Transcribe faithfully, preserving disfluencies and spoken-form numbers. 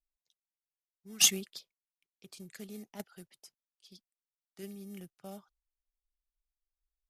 Montjuïc est une colline abrupte qui domine le port.